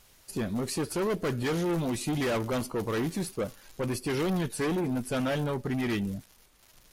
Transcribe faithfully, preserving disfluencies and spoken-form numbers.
Мы всецело поддерживаем усилия афганского правительства по достижению целей национального примирения.